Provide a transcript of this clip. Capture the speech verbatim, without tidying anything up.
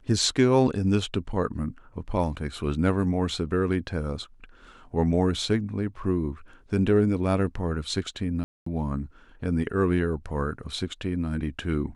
His skill in this department of politics was never more severely tasked or more signally proved than during the latter part of sixteen ninety-one and the earlier part of sixteen ninety-two.